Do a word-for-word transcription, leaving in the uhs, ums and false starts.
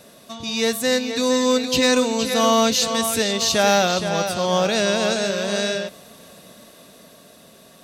یه زندون که روزاش مثل شب ها تاره،